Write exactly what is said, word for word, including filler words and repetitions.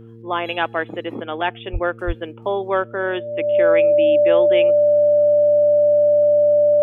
lining up our citizen election workers and poll workers, securing the buildings.